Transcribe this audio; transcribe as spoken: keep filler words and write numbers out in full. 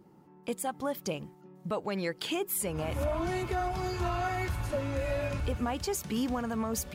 It's uplifting. But when your kids sing it, it might just be one of the most